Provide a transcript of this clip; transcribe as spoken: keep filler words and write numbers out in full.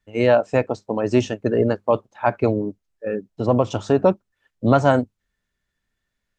هي فيها كاستمايزيشن كده، انك تقعد تتحكم وتظبط شخصيتك. مثلا